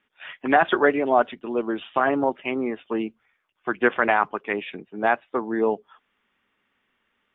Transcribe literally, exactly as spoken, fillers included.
And that's what Radiant Logic delivers simultaneously for different applications. And that's the real